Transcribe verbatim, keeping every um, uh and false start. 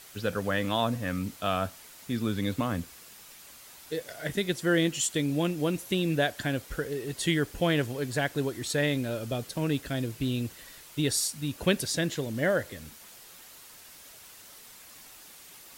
that are weighing on him, uh, he's losing his mind. I think it's very interesting. One one theme that kind of, to your point of exactly what you're saying uh, about Tony kind of being the the quintessential American.